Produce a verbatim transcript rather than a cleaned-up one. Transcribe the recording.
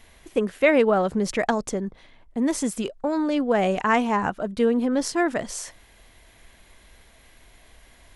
I think very well of Mister Elton, and this is the only way I have of doing him a service.